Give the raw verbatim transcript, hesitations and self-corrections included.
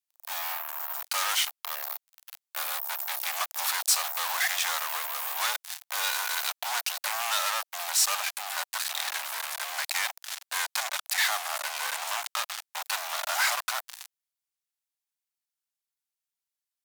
ترشح بمقذوفات صلبة وحجارة و قوات الأمن أراد من الصالح أنها تخلي المكان. تم اقتحامها المنطقة وتم حرقها.